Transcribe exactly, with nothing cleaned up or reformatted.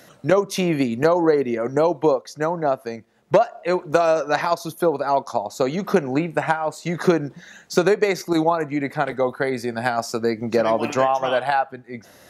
No T V, no radio, no books, no nothing. But it, the, the house was filled with alcohol, so you couldn't leave the house. You couldn't. So they basically wanted you to kind of go crazy in the house so they can get so all the drama that happened.